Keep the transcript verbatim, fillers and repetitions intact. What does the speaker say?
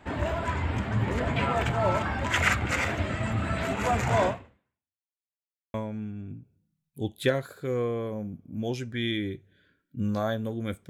От тях може би най-много ме